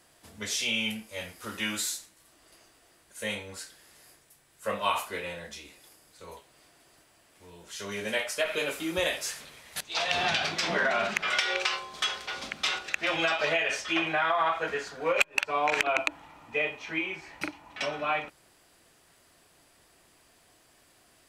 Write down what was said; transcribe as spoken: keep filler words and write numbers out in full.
machine and produce things from off-grid energy. So we'll show you the next step in a few minutes. Yeah, we're uh, building up a head of steam now off of this wood. It's all uh, dead trees, no live.